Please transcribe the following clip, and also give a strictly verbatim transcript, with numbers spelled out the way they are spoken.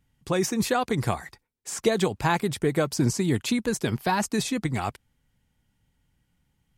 Place in shopping cart. Schedule package pickups and see your cheapest and fastest shipping options.